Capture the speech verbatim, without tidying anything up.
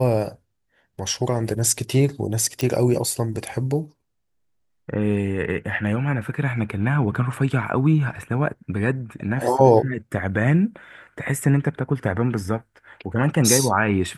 هو مشهور عند ناس كتير وناس كتير قوي اصلا بتحبه. إيه، احنا يوم انا فاكر احنا كلناها، هو كان رفيع قوي، اصل هو بجد نفس اه. طعم التعبان. تحس ان انت بتاكل تعبان بالظبط، وكمان كان جايبه عايش.